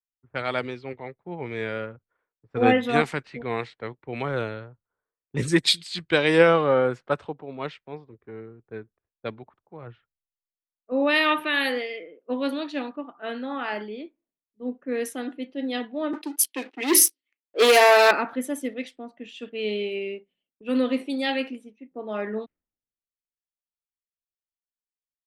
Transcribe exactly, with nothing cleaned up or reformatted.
peux faire à la maison qu'en cours, mais heu, ça doit Ouais, être bien genre fatigant, hein. Je t'avoue que pour moi, heu, les études supérieures, heu, c'est pas trop pour moi, je pense, donc heu, tu as tu as beaucoup de courage. ouais, enfin, heu, heureusement que j'ai encore un an à aller, donc heu, ça me fait tenir bon un tout petit peu plus et heu, après ça, c'est vrai que je pense que je serais j'en aurais fini avec les études pendant un long